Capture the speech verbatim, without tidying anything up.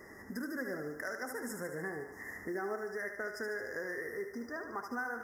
দ্রুত রেখে নেবেন কাছাকাছি থাকে হ্যাঁ এই যে আমার যে একটা হচ্ছে টিটা মাখনা